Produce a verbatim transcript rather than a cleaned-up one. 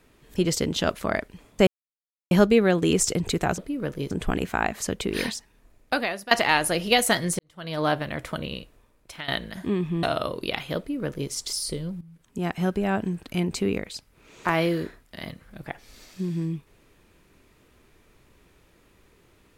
He just didn't show up for it. They, he'll be released in two thousand twenty-five, so two years. Okay, I was about to ask, like, he got sentenced in twenty eleven or twenty ten. Mm-hmm. Oh, yeah, he'll be released soon. Yeah, he'll be out in, in two years. I, okay. Mm-hmm.